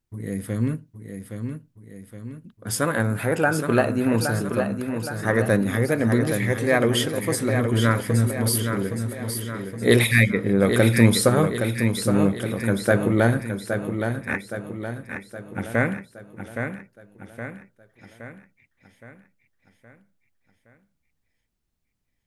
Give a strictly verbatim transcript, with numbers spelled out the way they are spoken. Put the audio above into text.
وياي فاهمة وياي فاهمة وياي فاهمة. بس انا انا الحاجات اللي عندي بس كلها انا قديمة الحاجات اللي عندي وسهلة. كلها طب قديمة وسهلة. حاجة تانية حاجة تانية حاجة بيقول في تانية حاجات اللي هي حاجة على تانية وش بيقول في القفص حاجات اللي اللي احنا على وش كلنا القفص عارفينها اللي في احنا مصر كلنا كلها. عارفينها في مصر كلها. ايه الحاجة اللي لو ايه كلت الحاجة اللي لو نصها كلت نصها تموت، لو كلتها لو كلتها كلتها كلها كلتها كلها كلتها كلها عارفها؟ عارفاه عارفاه عارفاه عارفاه عارفاه.